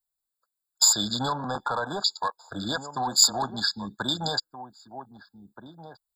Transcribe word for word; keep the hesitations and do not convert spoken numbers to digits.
Соединенное Королевство приветствует сегодняшние прения